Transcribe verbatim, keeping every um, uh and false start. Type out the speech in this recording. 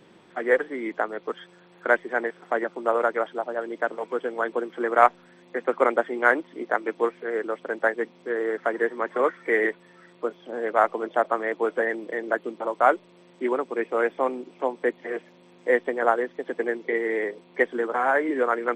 ayer, i també pues, gràcies a aquesta falla fundadora que va ser la falla Benicarló, pues, enguany podem celebrar estos quaranta-cinc anys i també pues, eh, los trenta anys de, de falleres majors que pues, eh, va començar també pues, en, en la Junta local i bueno, per això són, són fetges eh, senyalades que se tenen que, que celebrar i donar-li una